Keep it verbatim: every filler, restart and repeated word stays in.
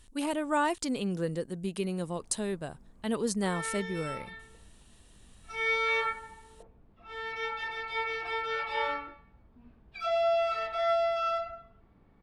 We had arrived in England at the beginning of October, and it was now February.